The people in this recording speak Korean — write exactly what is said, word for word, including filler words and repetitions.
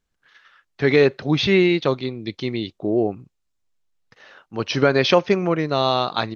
되게 도시적인 느낌이 있고, 뭐 주변에 쇼핑몰이나 아니면